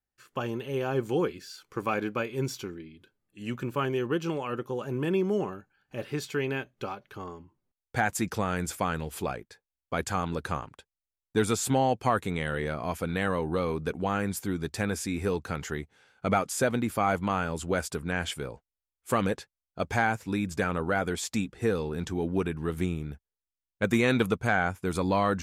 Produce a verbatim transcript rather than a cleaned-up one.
by an A I voice provided by InstaRead. You can find the original article and many more at historynet dot com. Patsy Cline's Final Flight by Tom LeCompte. There's a small parking area off a narrow road that winds through the Tennessee Hill Country, about seventy-five miles west of Nashville. From it, a path leads down a rather steep hill into a wooded ravine. At the end of the path, there's a large